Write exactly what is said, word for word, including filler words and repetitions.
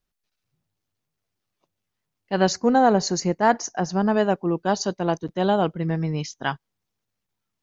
Cadascuna de les societats es van haver de col·locar sota la tutela del primer ministre.